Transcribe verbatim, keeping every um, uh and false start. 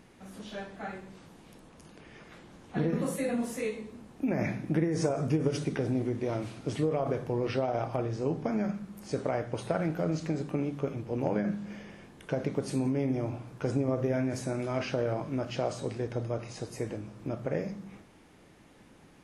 Slušaj, kaj? Ali bo to sedem oseb? Ne, gre za dve vrsti kaznivih dejanj. Zlorabe položaja ali zaupanja, se pravi po starem kazenskem zakoniku in po novem, kajti kot sem omenil, kazniva dejanja se nanašajo na čas od leta dva tisoč sedem naprej.